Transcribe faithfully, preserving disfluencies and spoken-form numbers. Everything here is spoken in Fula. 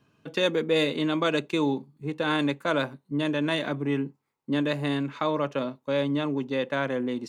teɓe ɓe ina mbaɗa kewu hitaande kala ñande nayi avril ñande heen hawrata koye ñalngu jeytaare leydi